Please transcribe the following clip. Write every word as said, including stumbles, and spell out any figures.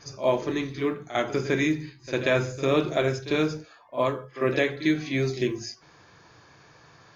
often include accessories such as surge arresters or protective fuse links.